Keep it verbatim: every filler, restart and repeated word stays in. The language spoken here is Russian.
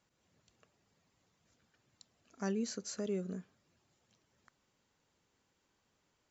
алиса царевны